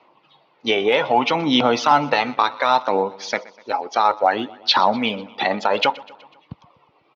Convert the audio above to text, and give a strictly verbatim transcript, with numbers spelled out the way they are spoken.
爺爺好鍾意去山頂百家道食油炸鬼、炒麵、艇仔粥